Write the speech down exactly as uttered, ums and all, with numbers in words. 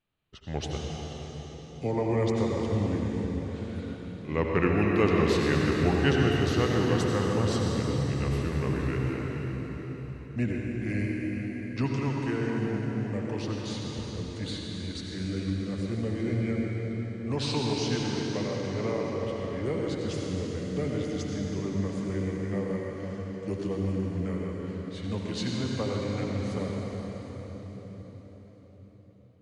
¿Cómo está? Hola, buenas tardes, muy bien. La pregunta es la siguiente: ¿por qué es necesario gastar más en la iluminación navideña? Mire, eh, yo creo que hay una cosa que es importantísima, y es que la iluminación navideña no solo sirve para alegrar las Navidades, que es fundamental, es distinto ver una ciudad iluminada que otra no iluminada, sino que sirve para dinamizar